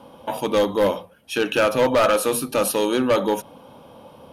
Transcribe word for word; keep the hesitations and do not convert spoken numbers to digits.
ناخودآگاه، شرکت‌ها بر اساس تصاویر و گفت